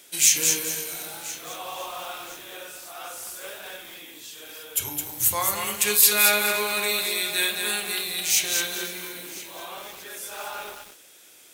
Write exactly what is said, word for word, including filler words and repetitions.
توفان که سر بریده نمیشه